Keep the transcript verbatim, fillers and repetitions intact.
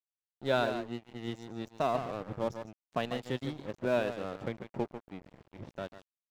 yeah, it, it is it is tough uh, because financially as well as uh, trying to cope with, with studies.